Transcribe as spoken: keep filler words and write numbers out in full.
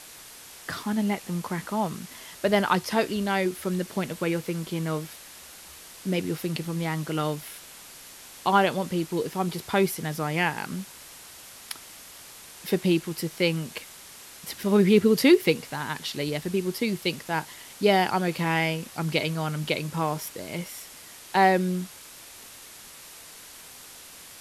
kind of let them crack on. But then I totally know from the point of where you're thinking of, maybe you're thinking from the angle of, I don't want people, if I'm just posting as I am, for people to think, for people to think that actually, yeah, for people to think that, yeah, I'm okay, I'm getting on, I'm getting past this. Um,